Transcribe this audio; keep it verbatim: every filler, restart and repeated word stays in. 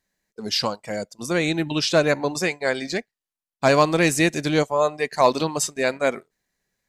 ve şu anki hayatımızda ve yeni buluşlar yapmamızı engelleyecek. Hayvanlara eziyet ediliyor falan diye kaldırılmasın diyenler